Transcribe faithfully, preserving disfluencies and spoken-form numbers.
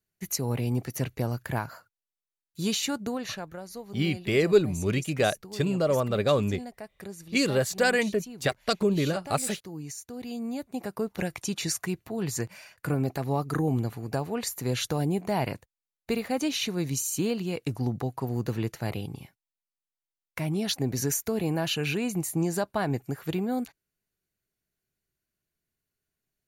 теория не потерпела крах. Еще дольше образованные ఈ టేబుల్ మురికిగా చిందరవందరగా ఉంది. ఈ రెస్టారెంట్ చెత్త కుండీలా అసలు. Что у истории нет никакой практической пользы, кроме того огромного удовольствия, что они дарят, переходящего веселья и глубокого удовлетворения. Конечно, без истории наша жизнь с незапамятных времен